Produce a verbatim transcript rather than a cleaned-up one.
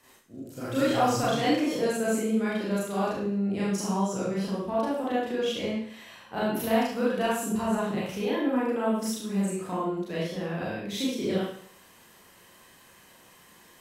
durchaus verständlich ist, dass sie nicht möchte, dass dort in ihrem Zuhause irgendwelche Reporter vor der Tür stehen. Ähm, vielleicht würde das ein paar Sachen erklären, wenn man genau wüsste, woher sie kommt, welche Geschichte ihre